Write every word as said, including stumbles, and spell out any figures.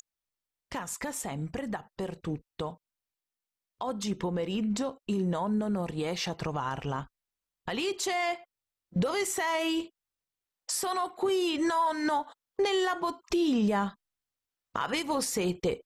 casca sempre dappertutto. Oggi pomeriggio il nonno non riesce a trovarla. Alice, dove sei? Sono qui, nonno, nella bottiglia. Avevo sete